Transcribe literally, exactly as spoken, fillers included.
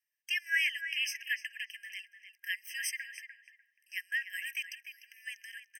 കൃത്യമായ location കണ്ടുപിടിക്കുന്നതിൽ confusion ഉണ്ട്. ഞങ്ങൾ വഴിതെറ്റിപ്പോകുമോ എന്നൊരു